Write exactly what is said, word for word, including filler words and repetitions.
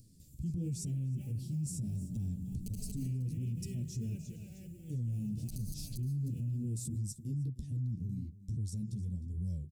people were saying, or he said, that like, studios wouldn't touch it, and he can stream it anywhere, so he's independently presenting it on the road.